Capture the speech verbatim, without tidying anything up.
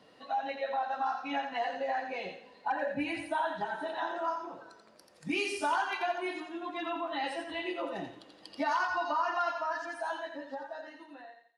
बताने के बाद हम आपके यहाँ नहर ले आएंगे। अरे बीस साल झांसे में आ रहे हो आप लोग, बीस साल निकालिए जुगनू के लोगों ने ऐसे ट्रेनिंग हो गए कि आपको बार बार पांचवें साल में फिर झांसा दे दूं मैं।